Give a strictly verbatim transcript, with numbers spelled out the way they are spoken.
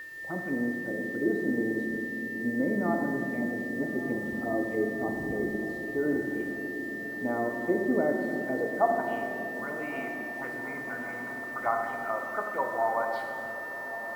Companies that are producing these may not understand the significance of a trust-based security key. Now, K Q X as a company really has made their name in the production of crypto wallets